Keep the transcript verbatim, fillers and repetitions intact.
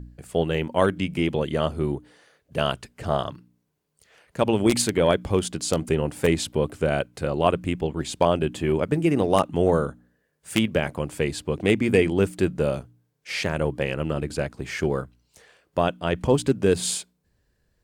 My full name, r d gable at yahoo dot com. A couple of weeks ago, I posted something on Facebook that a lot of people responded to. I've been getting a lot more feedback on Facebook. Maybe they lifted the shadow ban. I'm not exactly sure. But I posted this